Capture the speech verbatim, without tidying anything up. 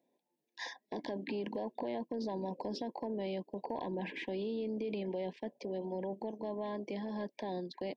akabwirwa ko yakoze amakosa akomeye kuko amashusho y'iyi ndirimbo yafatiwe mu rugo rw'abandi hahatanzwe